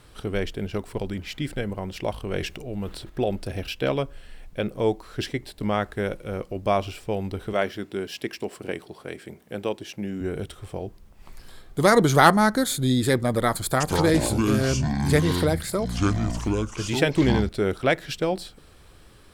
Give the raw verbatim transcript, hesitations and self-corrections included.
geweest en is ook vooral de initiatiefnemer aan de slag geweest om het plan te herstellen en ook geschikt te maken uh, op basis van de gewijzigde stikstofregelgeving. En dat is nu uh, het geval. Er waren bezwaarmakers, die zijn naar de Raad van State geweest. Uh, zijn die het gelijk gesteld? Die zijn toen in het uh, gelijk gesteld.